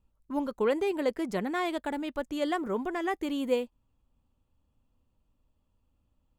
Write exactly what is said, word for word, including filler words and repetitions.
உங்க குழந்தைங்களுக்கு ஜனநாயகக் கடமை பத்தியெல்லாம் ரொம்ப நல்லா தெரியுதே...